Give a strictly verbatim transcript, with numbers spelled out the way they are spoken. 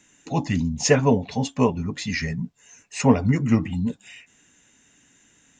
Protéines servant au transport de l'oxygène sont la myoglobine,